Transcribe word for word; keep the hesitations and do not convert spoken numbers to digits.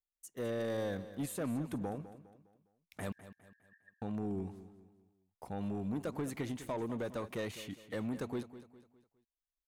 É, isso é muito bom. É como, como muita coisa que a gente falou no Betelcast é muita coisa